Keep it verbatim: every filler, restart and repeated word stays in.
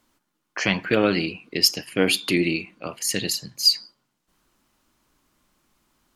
Tranquillity is the first duty of citizens.